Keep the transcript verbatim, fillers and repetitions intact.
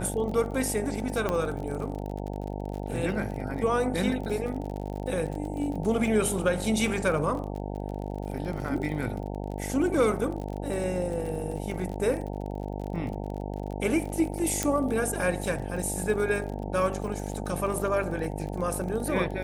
son dört beş senedir hibrit arabalara biniyorum. Öyle ee, mi? Yani şu anki benim, benim evet, bunu bilmiyorsunuz ben ikinci hibrit arabam. Öyle mi? Ha, bilmiyordum. Şunu gördüm ee, hibritte. Hmm. Elektrikli şu an biraz erken. Hani sizde böyle daha önce konuşmuştuk, kafanızda vardı böyle elektrikli mi alsam diyorsunuz ama evet,